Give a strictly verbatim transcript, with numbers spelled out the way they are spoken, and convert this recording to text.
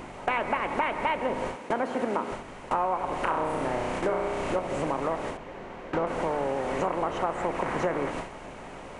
بعد بعد بعد بعد لا ماشي تما. ها واحد القرص هنايا، لوح لوح الزمر، لوح لوح وجر لاشاص وكب جميل.